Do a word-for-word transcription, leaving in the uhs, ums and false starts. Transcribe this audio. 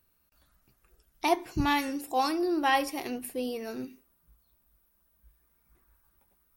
App meinen Freunden weiterempfehlen.